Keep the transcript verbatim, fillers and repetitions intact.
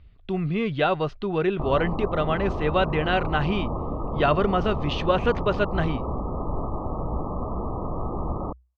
तुम्ही या वस्तूवरील वॉरंटीप्रमाणे सेवा देणार नाही यावर माझा विश्वासच बसत नाही.